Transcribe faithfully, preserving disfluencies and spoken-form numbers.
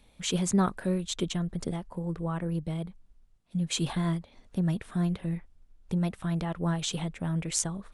If she has not courage to jump into that cold, watery bed, and if she had, they might find her. They might find out why she had drowned herself.